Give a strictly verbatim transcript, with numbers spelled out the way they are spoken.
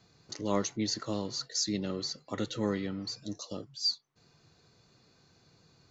with large music halls, casinos, auditoriums and clubs.